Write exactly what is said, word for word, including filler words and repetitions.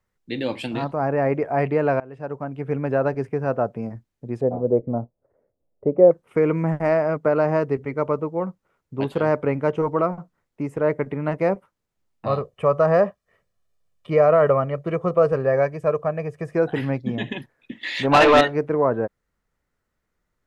दे दे, option दे। हाँ तो अरे आइडिया आइडिया लगा ले, शाहरुख खान की फिल्में ज्यादा किसके साथ आती हैं रिसेंट हाँ। में, देखना। ठीक है, फिल्म है, पहला है दीपिका पादुकोण, अच्छा। दूसरा है प्रियंका चोपड़ा, तीसरा है कटरीना कैफ, हाँ। और चौथा है कियारा आडवाणी। अब तुझे खुद पता चल जाएगा कि शाहरुख खान ने किस किस के साथ फिल्में की हैं, दिमाग अरे मैं लगा के तेरे को आ जाए।